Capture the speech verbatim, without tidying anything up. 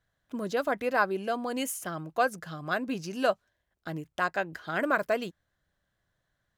म्हजे फाटीं राविल्लो मनीस सामकोच घामान भिजिल्लो आनी ताका घाण मारताली.